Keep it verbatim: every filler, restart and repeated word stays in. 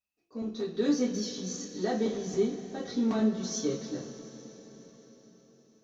Compte deux édifices labellisés Patrimoine du siècle.